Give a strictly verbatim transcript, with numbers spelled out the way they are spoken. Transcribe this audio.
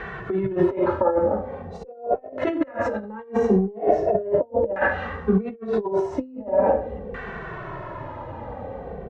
for you to think further. So I think that's a nice mix, and I hope that the readers will see that.